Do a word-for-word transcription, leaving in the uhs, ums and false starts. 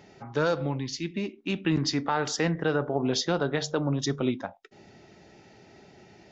de municipi i principal centre de població d'aquesta municipalitat.